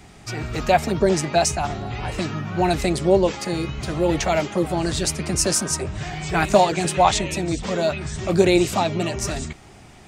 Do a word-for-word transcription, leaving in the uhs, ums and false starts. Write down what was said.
It definitely brings the best out of them. I think one of the things we'll look to, to really try to improve on is just the consistency. You know, I thought against Washington we put a, a good eighty-five minutes in.